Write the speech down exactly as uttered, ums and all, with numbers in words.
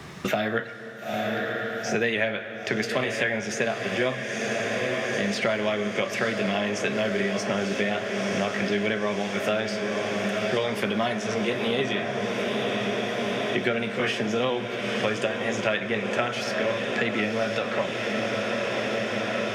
The favourite. So there you have it. It took us twenty seconds to set up the job, and straight away we've got three domains that nobody else knows about, and I can do whatever I want with those. Drilling for domains doesn't get any easier. If you've got any questions at all, please don't hesitate to get in touch. Scott, P B N lab dot com.